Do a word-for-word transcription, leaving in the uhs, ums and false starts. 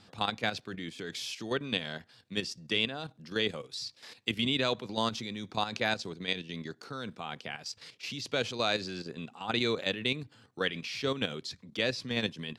podcast producer extraordinaire, Miss Dana Drehos. If you need help with launching a new podcast or with managing your current podcast, she specializes in audio editing, writing show notes, guest management,